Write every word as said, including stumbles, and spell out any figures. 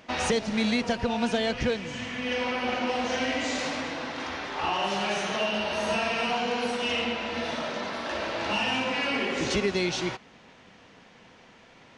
Set milli takımımıza yakın. İkili değişik.